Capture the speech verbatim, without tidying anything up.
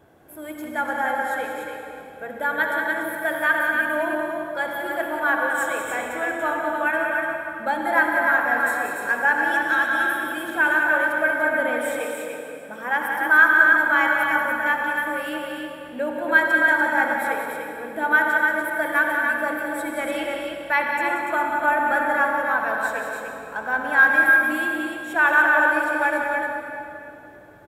સુચિતા વધારે છે. વડોદરામાં ચોવીસ કલાક સુધીનો કર્ફ્યુ કરવામાં આવ્યો છે. પેટ્રોલ પંપ પણ બંધ રાખવામાં આવ્યા છે. આગામી આદેશ સુધી શાળા કોલેજ પણ બંધ રહેશે. મહારાષ્ટ્રમાં કોરોના વાયરસના વધતા કેસોએ લોકોમાં ચિંતા વધારી છે. વડોદરામાં ચોવીસ કલાક સુધી કર્ફ્યુ છે, જ્યારે પેટ્રોલ પંપ પણ બંધ રાખવામાં આવ્યા છે. આગામી આદેશ સુધી શાળા કોલેજ પણ